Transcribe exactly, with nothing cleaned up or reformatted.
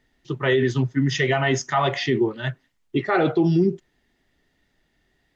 para eles um filme chegar na escala que chegou, né? E, cara, eu tô muito